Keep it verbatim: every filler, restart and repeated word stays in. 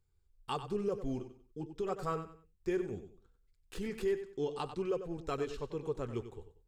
আব্দুল্লাহপুর, উত্তরাখান, তেরমুখ, খিলক্ষেত ও আব্দুল্লাহপুর তাদের সতর্কতার লক্ষ্য